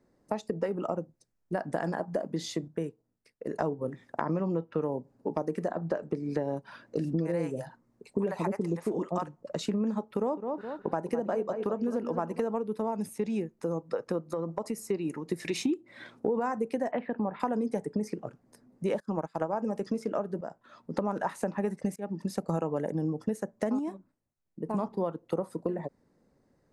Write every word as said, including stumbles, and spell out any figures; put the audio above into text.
ينفعش تبدأي بالأرض، لأ ده أنا أبدأ بالشباك الأول، أعمله من التراب، وبعد كده أبدأ بال المراية، كل الحاجات اللي فوق الأرض أشيل منها التراب، وبعد كده بقى يبقى التراب نزل، وبعد كده برضه طبعًا السرير تض تضبّطي السرير وتفرشيه، وبعد كده آخر مرحلة إن أنتِ هتكنسي الأرض، دي آخر مرحلة، بعد ما تكنسي الأرض بقى، وطبعًا الأحسن حاجة تكنسيها بمكنسة كهربا، لإن المكنسة التانية صح. صح. بتنطور التراب في كل حتة.